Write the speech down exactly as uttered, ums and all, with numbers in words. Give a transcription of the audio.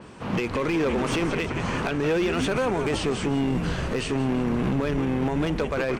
De corrido como siempre, al mediodía nos cerramos, que eso es un, es un buen momento para el